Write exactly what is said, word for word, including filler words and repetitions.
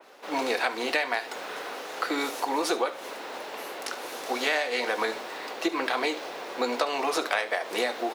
มึงอย่าทำนี้ได้ไหมคือกูรู้สึกว่ากูแย่เองแหละมึงที่มันทำให้มึงต้องรู้สึกอะไรแบบนี้กู